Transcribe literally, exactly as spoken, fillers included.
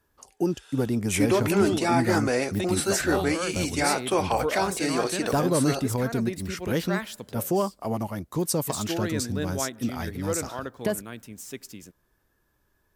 许多评论家认为，公司是唯一一家做好章节游戏的公司。Darüber möchte ich heute mit ihm sprechen. Davor aber noch ein kurzer Veranstaltungshinweis in eigener Sache. Das